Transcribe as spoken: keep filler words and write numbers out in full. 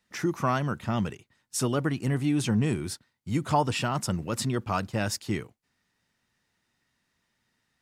True crime or comedy, celebrity interviews or news, you call the shots on what's in your podcast queue.